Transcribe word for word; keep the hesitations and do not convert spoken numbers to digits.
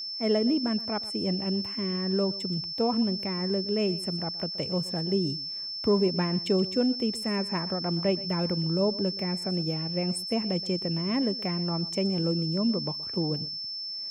ឥឡូវនេះបានប្រាប់ C N N ថាលោកជំទាស់នឹងការលើកលែងសម្រាប់ប្រទេសអូស្ត្រាលីព្រោះវាបានចូលជន់ទីផ្សារសហរដ្ឋអាមេរិកដោយរំលោភលើការសន្យារាំងស្ទះដោយចេតនាលើការនាំចេញអលុយមីញ៉ុមរបស់ខ្លួន